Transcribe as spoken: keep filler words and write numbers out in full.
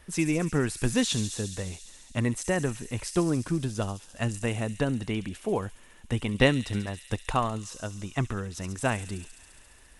See the Emperor's position, said they, and instead of extolling Kutuzov as they had done the day before, they condemned him as the cause of the Emperor's anxiety.